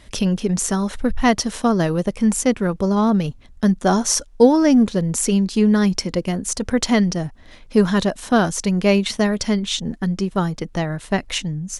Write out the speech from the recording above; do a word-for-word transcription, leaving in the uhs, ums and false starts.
King himself prepared to follow with a considerable army, and thus all England seemed united against a pretender who had at first engaged their attention and divided their affections.